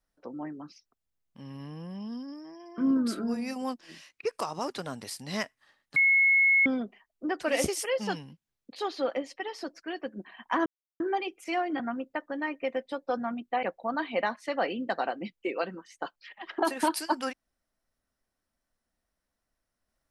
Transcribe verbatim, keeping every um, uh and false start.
と思います。うーん、そういうもの、結構アバウトなんですね。うん。だからエスプレッソ、うん、そうそう、エスプレッソ作るときも、あ、あんまり強いの飲みたくないけど、ちょっと飲みたいよ。粉減らせばいいんだからねって言われました。それ普通のドリ